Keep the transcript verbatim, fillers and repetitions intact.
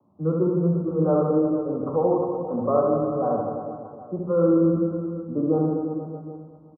Noticing similarities in coat and body type, Schifferin began